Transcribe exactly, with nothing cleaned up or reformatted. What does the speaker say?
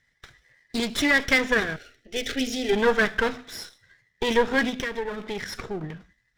Il tua Khazar, détruisit le Nova Corps et le reliquat de l'Empire Skrull.